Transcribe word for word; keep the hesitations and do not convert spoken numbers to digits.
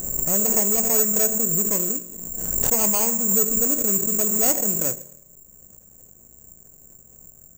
and the formula for interest is this only. So amount is basically principal plus interest.